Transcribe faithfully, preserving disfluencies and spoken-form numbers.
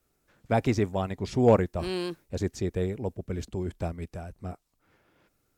väkisin vaan niin kuin suorita, mm. ja sitten siitä ei loppupelissä tule yhtään mitään. Et mä